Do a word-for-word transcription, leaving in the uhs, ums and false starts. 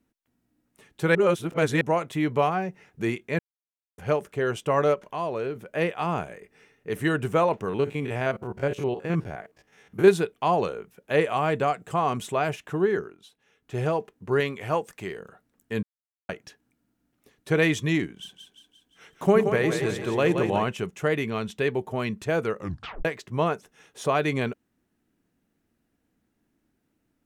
Today's is brought to you by the healthcare startup Olive A I. If you're a developer looking to have perpetual impact, visit olive A I dot com slash careers to help bring healthcare into light. Today's news. Coinbase has delayed the launch of trading on stablecoin Tether next month, citing an